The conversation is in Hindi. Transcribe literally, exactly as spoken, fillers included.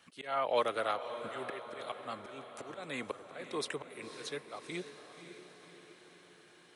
किया और अगर आप ड्यू डेट पे अपना बिल पूरा नहीं भर पाए तो उसके ऊपर इंटरेस्ट रेट काफ़ी